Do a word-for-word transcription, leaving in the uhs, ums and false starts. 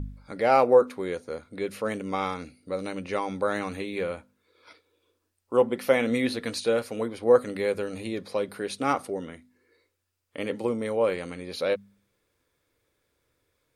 a guy I worked with, a good friend of mine by the name of John Brown. He, uh, real big fan of music and stuff, and we was working together, and he had played Chris Knight for me, and it blew me away. I mean, he just